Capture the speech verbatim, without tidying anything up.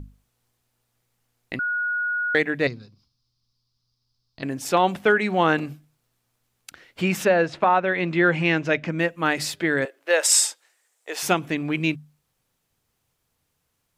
and greater David. And in Psalm thirty-one, he says, Father, into your hands I commit my spirit. This is something we need.